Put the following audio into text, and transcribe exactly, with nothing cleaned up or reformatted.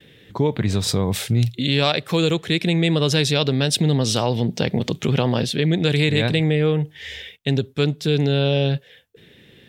koper is of zo, of niet? Ja, ik hou daar ook rekening mee, maar dan zeggen ze, ja, de mens moet nog maar zelf ontdekken wat dat programma is. Wij moeten daar geen rekening ja. mee houden. In de punten... Uh,